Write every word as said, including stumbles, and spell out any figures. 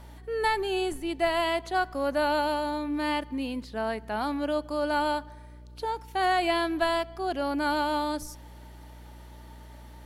Ne nézz ide, csak oda, mert nincs rajtam rokola, csak fejembe koronasz.